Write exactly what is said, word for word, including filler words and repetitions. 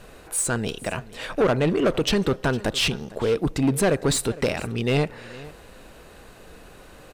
negra. Ora, nel milleottocentottantacinque utilizzare questo termine